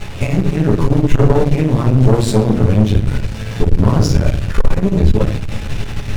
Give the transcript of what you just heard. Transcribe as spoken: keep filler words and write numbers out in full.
and intercooled turbo inline four-cylinder engine. With Mazda, driving is what